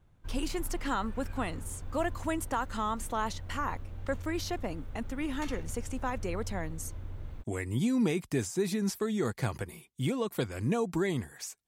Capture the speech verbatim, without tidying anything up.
Vacations to come with Quince. Go to quince.com slash pack for free shipping and three sixty-five day returns. When you make decisions for your company, you look for the no-brainers.